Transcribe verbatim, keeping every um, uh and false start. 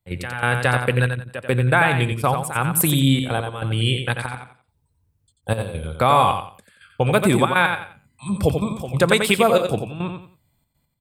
จะจะเป็นจะเป็นได้หนึ่ง สอง สาม สี่อะไรประมาณนี้นะครับเออก็ผมก็ถือว่าผมผมจะไม่คิดว่าเออผม